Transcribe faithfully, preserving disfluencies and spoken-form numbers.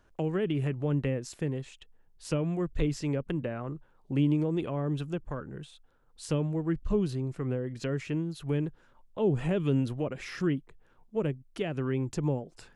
already had one dance finished. Some were pacing up and down, leaning on the arms of their partners. Some were reposing from their exertions when, oh heavens, what a shriek! What a gathering tumult!